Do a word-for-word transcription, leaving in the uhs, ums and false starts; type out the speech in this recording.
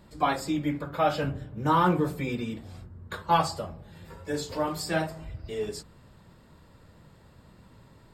by C B Percussion, non-graffitied, custom. This drum set is